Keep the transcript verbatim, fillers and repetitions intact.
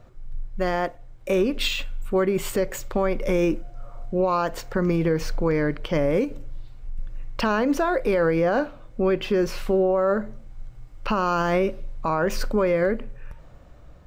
that H, forty-six point eight watts per meter squared K, times our area, which is four pi r squared,